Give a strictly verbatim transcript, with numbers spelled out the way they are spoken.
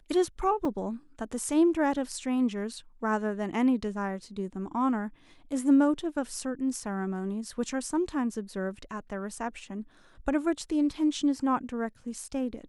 It is probable that the same dread of strangers, rather than any desire to do them honor, is the motive of certain ceremonies which are sometimes observed at their reception, but of which the intention is not directly stated.